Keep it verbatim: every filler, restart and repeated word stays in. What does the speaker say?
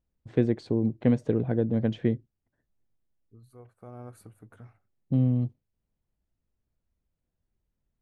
فيزيكس وكيمستري والحاجات دي ما كانش فيه. بالظبط، انا نفس الفكرة. امم